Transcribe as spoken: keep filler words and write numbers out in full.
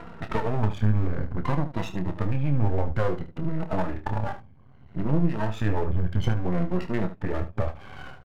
että olla silleen, että me katsottaisiin, että mihin me ollaan käytetty meidän aikaa. Niin omiin asioihin ehkä semmoinen voisi miettiä, että